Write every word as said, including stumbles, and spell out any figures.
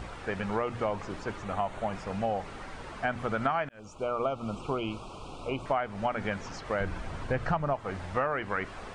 They've been road dogs of six and a half points or more. And for the Niners, they're eleven and three, eight five and one against the spread. They're coming off a very, very